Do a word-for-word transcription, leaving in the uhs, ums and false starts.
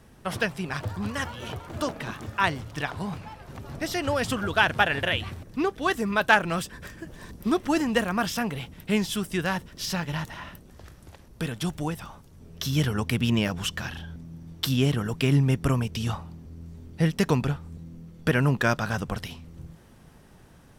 No está encima. Nadie toca al dragón. Ese no es un lugar para el rey. No pueden matarnos. No pueden derramar sangre en su ciudad sagrada. Pero yo puedo. Quiero lo que vine a buscar. Quiero lo que él me prometió. Él te compró, pero nunca ha pagado por ti.